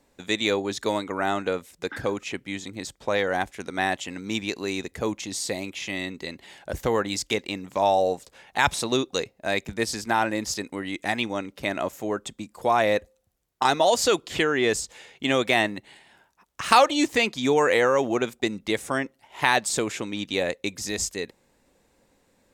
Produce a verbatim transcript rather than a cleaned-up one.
the video was going around of the coach abusing his player after the match, and immediately the coach is sanctioned and authorities get involved. Absolutely. Like, this is not an instant where you, anyone can afford to be quiet. I'm also curious, you know, again, how do you think your era would have been different had social media existed?